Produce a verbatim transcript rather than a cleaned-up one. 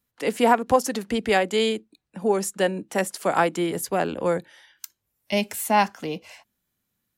if you have a positive P P I D horse, then test for I D as well, or... Exactly.